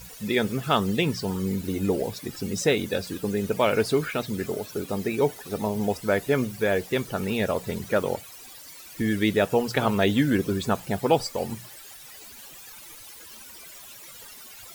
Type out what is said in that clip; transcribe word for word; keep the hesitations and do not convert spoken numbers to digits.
det är inte en handling som blir låst liksom i sig dessutom. Det är inte bara resurserna som blir låsta, utan det är också att man måste verkligen, verkligen planera och tänka då. Hur vill jag att de ska hamna i djuret och hur snabbt kan jag få loss dem?